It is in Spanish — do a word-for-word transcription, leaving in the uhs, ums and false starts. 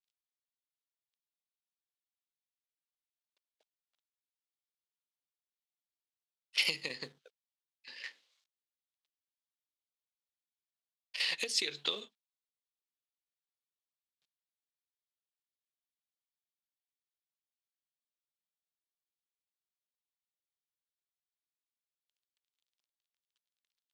Es cierto.